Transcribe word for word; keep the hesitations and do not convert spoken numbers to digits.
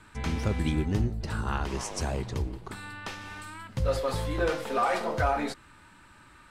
verbliebenen Tageszeitung. Das, was viele vielleicht noch gar nicht